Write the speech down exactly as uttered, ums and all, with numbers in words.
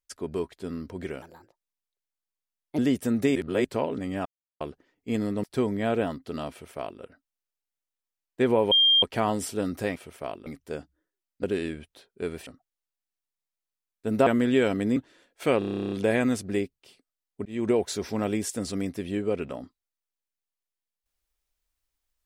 Bukten på Grönland. En liten delbetalning i alla fall innan de tunga räntorna förfaller. Det var vad kanslern tänkte förfallde när det ut över fjärden. Den där miljöministern följde hennes blick och det gjorde också journalisten som intervjuade dem.